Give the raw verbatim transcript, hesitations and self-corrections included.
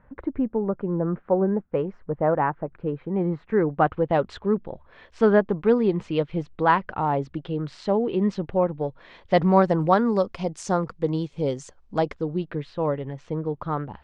to people looking them full in the face without affectation, it is true, but without scruple, so that the brilliancy of his black eyes became so insupportable that more than one look had sunk beneath his, like the weaker sword in a single combat.